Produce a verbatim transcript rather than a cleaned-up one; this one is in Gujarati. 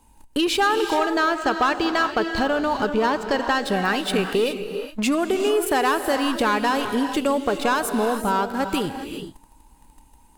ઈશાન કોણના સપાટીના પથ્થરોનો અભ્યાસ કરતા જણાય છે કે જોડની સરાસરી જાડાઈ ઇંચનો પચાસમો ભાગ હતી.